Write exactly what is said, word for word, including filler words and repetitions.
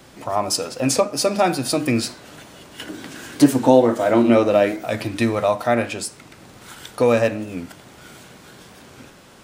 promises. And so, sometimes if something's difficult or if I don't know that I, I can do it, I'll kind of just go ahead and